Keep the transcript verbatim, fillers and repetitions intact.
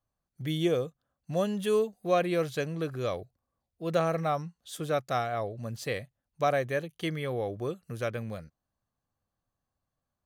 बियो मंजू वारियरजों लोगोआव उदाहरनाम सुजाता आव मोनसे बारायदेर केमिअआवबो नुजादोंमोन।